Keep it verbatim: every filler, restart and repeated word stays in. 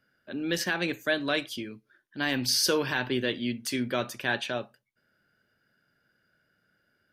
I miss having a friend like you, and I am so happy that you two got to catch up.